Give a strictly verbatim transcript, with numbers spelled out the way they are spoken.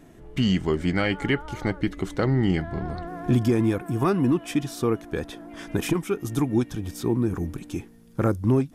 Пива, вина и крепких напитков там не было. Легионер Иван минут через сорок пять. Начнем же с другой традиционной рубрики. Родной